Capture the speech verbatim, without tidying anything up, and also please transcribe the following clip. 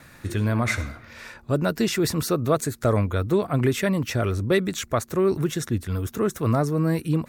машина. В тысяча восемьсот двадцать втором году англичанин Чарльз Бэббидж построил вычислительное устройство, названное им